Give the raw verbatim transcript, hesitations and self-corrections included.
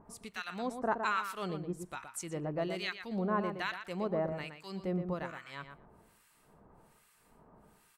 ospita la mostra Afro negli spazi della Galleria Comunale d'Arte Moderna e Contemporanea.